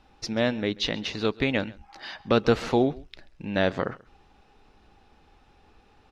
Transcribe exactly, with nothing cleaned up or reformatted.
wise man may change his opinion, but the fool never.